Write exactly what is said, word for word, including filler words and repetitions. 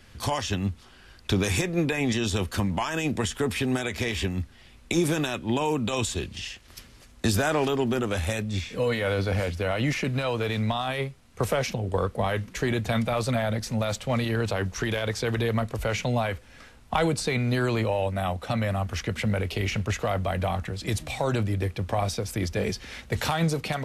Caution to the hidden dangers of combining prescription medication, even at low dosage. Is that a little bit of a hedge? Oh, yeah, there's a hedge there. You should know that in my professional work, where I've treated ten thousand addicts in the last twenty years, I treat addicts every day of my professional life, I would say nearly all now come in on prescription medication prescribed by doctors. It's part of the addictive process these days. The kinds of chemicals